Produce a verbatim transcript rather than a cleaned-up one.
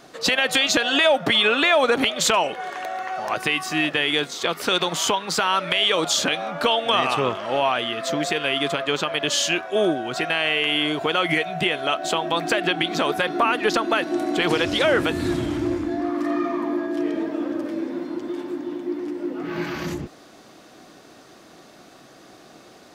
现在追成六比六的平手。哇，这一次的一个要策动双杀没有成功啊！没错，哇，也出现了一个传球上面的失误。现在回到原点了，双方战成平手，在八局的上半追回了第二分。